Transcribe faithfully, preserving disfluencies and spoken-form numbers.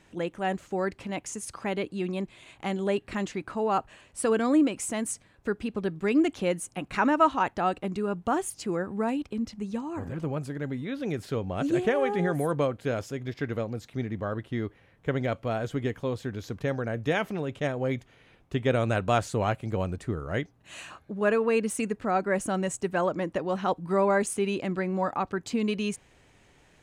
Lakeland Ford Connexus Credit Union, and Lake Country Co-op. So it only makes sense for people to bring the kids and come have a hot dog and do a bus tour right into the yard. Well, they're the ones that are going to be using it so much. Yes. I can't wait to hear more about uh, Signature Development's Community Barbecue coming up uh, as we get closer to September. And I definitely can't wait to get on that bus so I can go on the tour, right? What a way to see the progress on this development that will help grow our city and bring more opportunities.